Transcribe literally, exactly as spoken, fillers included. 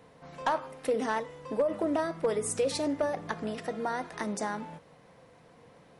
अब फिलहाल Golconda police station पर अपनी खिदमत अंजाम